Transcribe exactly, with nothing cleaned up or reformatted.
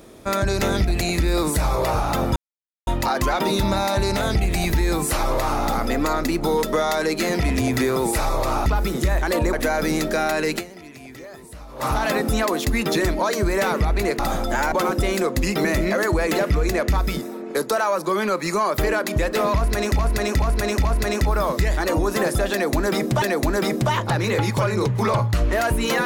I don't believe you. I drop in my and I believe you. I make my people proud again, believe you. Papi, yeah, and I drive in car again. I don't think I was street gym. All you were rapping it. I'm gonna tell you no big man. Everywhere you blowing a papi. They thought I was going up, you gonna fade up, be dead. Us many, us many, us many, us many order. Yeah. And they was in a session, they wanna be back, they wanna be back. I mean, they be calling to pull up. Never see